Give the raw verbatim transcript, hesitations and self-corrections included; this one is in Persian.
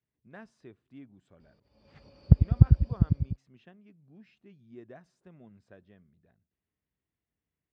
نه سفتی گوساله رو. اینا وقتی با هم میکس میشن یه گوشت یه دست منسجم میدن.